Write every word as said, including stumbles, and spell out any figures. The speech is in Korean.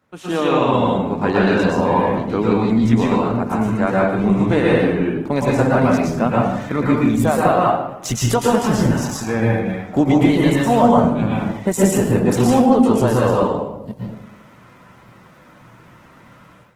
시험과 관련해서 결국 임지원 같은 대학 후배를 통해서 했었단 말입니다. 그리고 그 이사가 직접 사진을 했었어요. 네. 그 밑에 있는 사원 했었을 텐데 사원도 조사해서